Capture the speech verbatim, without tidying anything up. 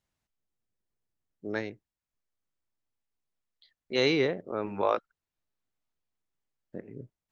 नहीं, यही है, अ, बहुत सही है।